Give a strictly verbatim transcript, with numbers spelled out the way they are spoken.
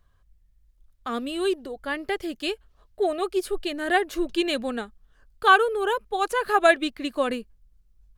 আমি ওই দোকানটা থেকে কোনও কিছু কেনার আর ঝুঁকি নেব না, কারণ ওরা পচা খাবার বিক্রি করে।